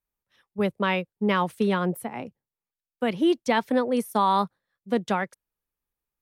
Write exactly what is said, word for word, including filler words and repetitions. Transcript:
with my now fiance. But he definitely saw the dark